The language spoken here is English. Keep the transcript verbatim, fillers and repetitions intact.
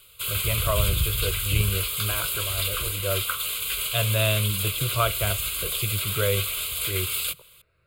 Again, Carlin is just a genius mastermind at what he does. And then the two podcasts that C G C Grey creates